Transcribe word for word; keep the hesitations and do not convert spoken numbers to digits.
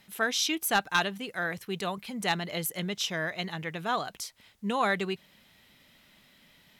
first shoots up out of the earth, we don't condemn it as immature and underdeveloped, nor do we